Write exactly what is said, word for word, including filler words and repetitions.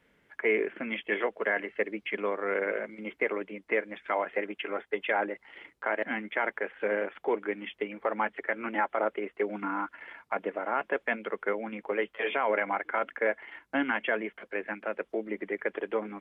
că sunt niște jocuri ale serviciilor Ministerului de Interne sau a serviciilor speciale care încearcă să scurgă niște informații care nu neapărat este una adevărată, pentru că unii colegi deja au remarcat că în acea listă prezentată public de către domnul